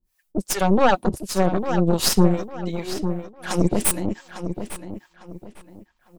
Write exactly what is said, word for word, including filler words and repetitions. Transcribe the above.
こちらの私は運動しているっていう感じですね。感じですね。感じですね。